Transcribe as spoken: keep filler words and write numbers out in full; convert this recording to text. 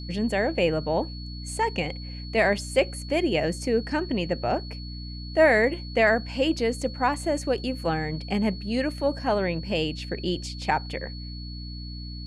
versions are available. Second, there are six videos to accompany the book. Third, there are pages to process what you've learned and a beautiful coloring page for each chapter.